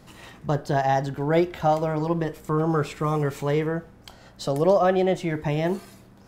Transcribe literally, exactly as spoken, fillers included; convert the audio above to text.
but uh, adds great color, a little bit firmer, stronger flavor. So a little onion into your pan.